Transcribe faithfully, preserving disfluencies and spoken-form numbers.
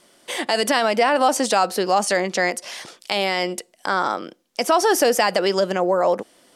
At the time, my dad had lost his job, so we lost our insurance. And um, it's also so sad that we live in a world